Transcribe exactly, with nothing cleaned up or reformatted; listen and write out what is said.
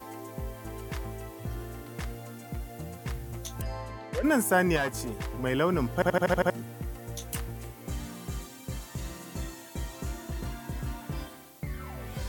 Wannan saniya ce mai launin fari.